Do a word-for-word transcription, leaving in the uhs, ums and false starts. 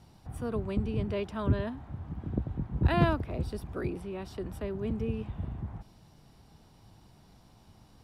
It's a little windy in Daytona. Oh, okay, it's just breezy. I shouldn't say windy.